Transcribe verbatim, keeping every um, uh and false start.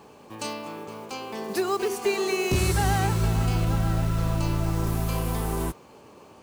Du bist die Liebe.